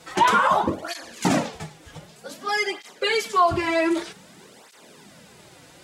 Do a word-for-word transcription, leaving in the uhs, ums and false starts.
Ow! Let's play the baseball game.